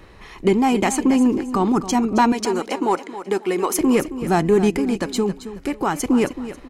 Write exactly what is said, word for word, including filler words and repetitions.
Đến nay đã xác minh có một trăm ba mươi trường hợp ép một được lấy mẫu xét nghiệm và đưa đi cách ly tập trung. Kết quả xét nghiệm